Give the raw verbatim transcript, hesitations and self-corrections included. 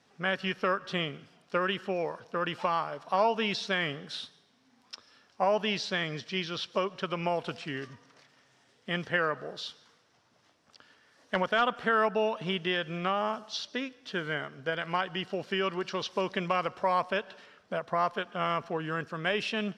Matthew thirteen, thirty-four, thirty-five, all these things, all these things Jesus spoke to the multitude in parables. And without a parable he did not speak to them, that it might be fulfilled which was spoken by the prophet. That prophet, uh, for your information,